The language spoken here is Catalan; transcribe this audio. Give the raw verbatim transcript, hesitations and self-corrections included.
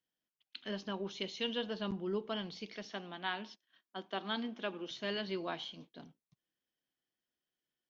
Les negociacions es desenvolupen en cicles setmanals alternant entre Brussel·les i Washington.